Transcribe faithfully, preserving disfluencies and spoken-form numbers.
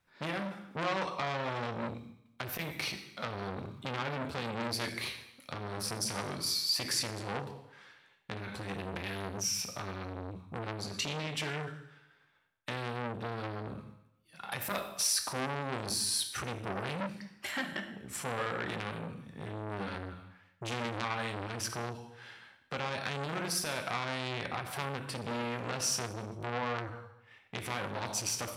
Yeah, well, um, I think, um, you know, I've been playing music uh, since I was six years old, and I played in bands um, when I was a teenager, and um, I thought school was pretty boring for, you know, in uh, junior high and high school, but I, I noticed that I, I found it to be less of a bore if I had lots of stuff